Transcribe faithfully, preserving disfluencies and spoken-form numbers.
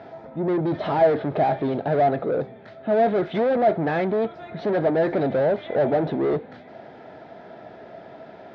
You may be tired from caffeine, ironically. However, if you are like ninety percent of American adults, or want to be,